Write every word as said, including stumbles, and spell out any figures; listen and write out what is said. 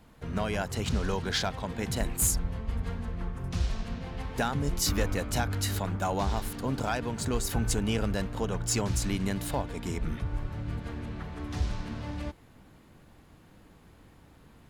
neuer technologischer Kompetenz. Damit wird der Takt von dauerhaft und reibungslos funktionierenden Produktionslinien vorgegeben.